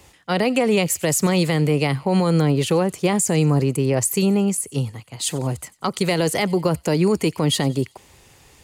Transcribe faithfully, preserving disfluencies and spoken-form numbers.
A Reggeli Express mai vendége Homonnai Zsolt, Jászai Mari díjas színész, énekes volt, akivel az E-Bugatta jótékonysági